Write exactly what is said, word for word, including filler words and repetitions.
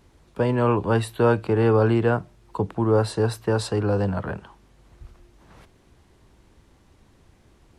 Espainol gaiztoak ere balira, kopurua zehaztea zaila den arren.